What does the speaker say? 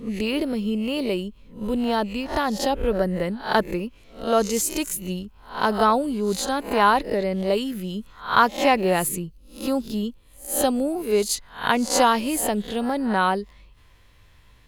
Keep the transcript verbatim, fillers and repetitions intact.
ਡੇਢ ਮਹੀਨੇ ਲਈ ਬੁਨਿਆਦੀ ਢਾਂਚਾ ਪ੍ਰਬੰਧਨ ਅਤੇ ਲਾਜਿਸਟਿਕਸ ਦੀ ਅਗਾਊਂ ਯੋਜਨਾ ਤਿਆਰ ਕਰਨ ਲਈ ਵੀ ਆਖਿਆ ਗਿਆ ਸੀ, ਕਿਉਂਕਿ ਸਮੂਹ ਵਿੱਚ ਅਣਚਾਹੇ ਸੰਕਰਮਣ ਨਾਲ